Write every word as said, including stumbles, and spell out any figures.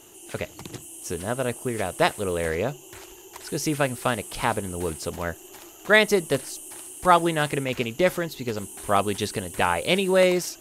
Okay, so now that I cleared out that little area, let's go see if I can find a cabin in the woods somewhere. Granted, that's probably not going to make any difference because I'm probably just going to die anyways.